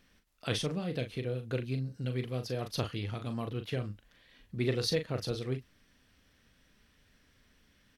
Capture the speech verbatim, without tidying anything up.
Այսօրվա հայտակիրը գրգին նվիրված է Արցախի հակամարտության։ Բիդելսեք հարցազրույց